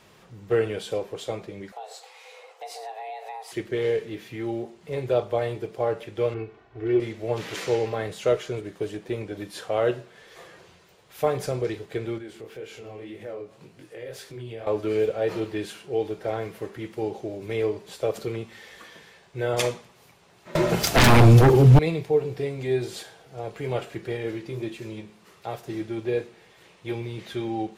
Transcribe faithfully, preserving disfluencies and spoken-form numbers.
burn yourself or something, because this is a very advanced repair. If you end up buying the part, you don't really want to follow my instructions because you think that it's hard, find somebody who can do this professionally. Hell, ask me, I'll do it. I do this all the time for people who mail stuff to me. Now, um, the main important thing is uh, pretty much prepare everything that you need. After you do that, you'll need to